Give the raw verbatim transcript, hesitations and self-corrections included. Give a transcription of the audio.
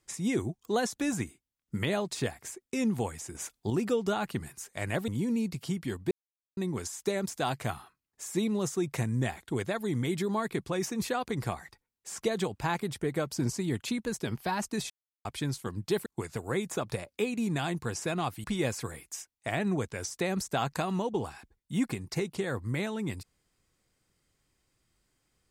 you less busy. Mail checks, invoices, legal documents, and everything you need to keep your business running with Stamps dot com. Seamlessly connect with every major marketplace and shopping cart. Schedule package pickups and see your cheapest and fastest options from different with rates up to eighty-nine percent off U P S rates. And with the Stamps dot com mobile app, you can take care of mailing and